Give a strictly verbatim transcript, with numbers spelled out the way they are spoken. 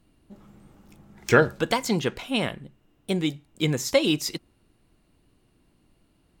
Sure. But that's in Japan. In the in the States, it's